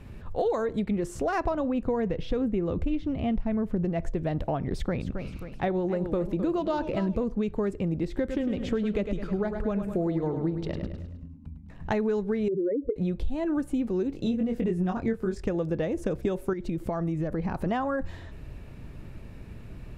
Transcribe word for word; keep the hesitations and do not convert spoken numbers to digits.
Or you can just slap on a WeCore that shows the location and timer for the next event on your screen. screen, screen. I will link I will both link the both Google Doc and both WeCores in the description. Make sure you get the correct one for your region. I will reiterate that you can receive loot even if it is not your first kill of the day, so feel free to farm these every half an hour.